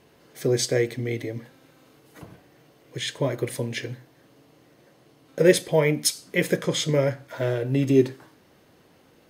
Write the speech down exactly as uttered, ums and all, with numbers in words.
fillet steak and medium, which is quite a good function. At this point, if the customer uh, needed